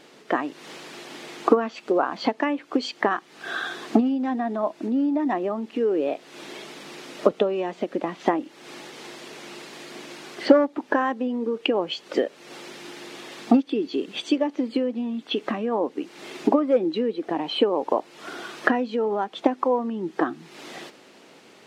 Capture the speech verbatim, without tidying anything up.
会。詳しくは社会福祉課 にーななのにーななよんきゅう へお問い合わせください。ソープカービング教室、日時しちがつじゅうににち火曜日ごぜんじゅうじから正午、会場は北公民館。